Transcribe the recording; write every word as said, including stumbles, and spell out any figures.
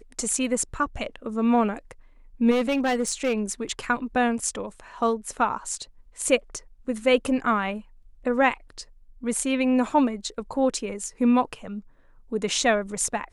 to see this puppet of a monarch, moving by the strings which Count Bernstorff holds fast, sit, with vacant eye, erect, receiving the homage of courtiers who mock him with a show of respect.